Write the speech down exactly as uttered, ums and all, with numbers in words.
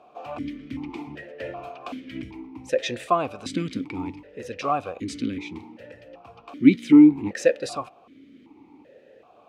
Section five of the Startup Guide is a driver installation. Read through and accept the software.